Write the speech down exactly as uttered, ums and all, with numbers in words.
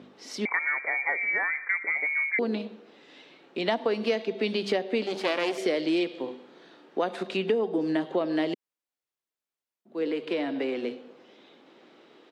Inapoingia kipindi cha pili cha rais aliyepo, watu kidogo mnakuwa mnali kuelekea mbele.